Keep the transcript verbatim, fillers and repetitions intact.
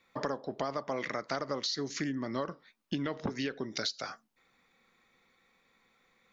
preocupada pel retard del seu fill menor i no podia contestar.